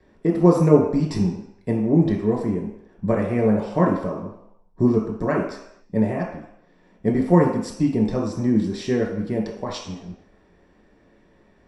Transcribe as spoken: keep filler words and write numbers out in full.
It was no beaten and wounded ruffian, but a hale and hearty fellow, who looked bright and happy, and before he could speak and tell his news, the sheriff began to question him.